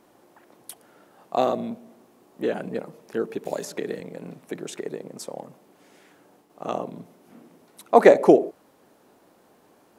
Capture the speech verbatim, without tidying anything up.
Um, yeah, and you know, here are people ice skating and figure skating and so on. Um, okay, cool.